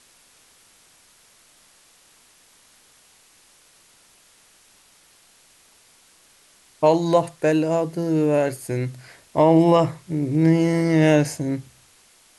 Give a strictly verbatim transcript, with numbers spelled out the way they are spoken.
Allah belanı versin. Allah ne versin.